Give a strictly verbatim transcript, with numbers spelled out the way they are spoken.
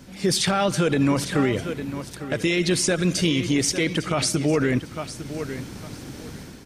His childhood in North Korea. At the age of seventeen, he escaped across the border.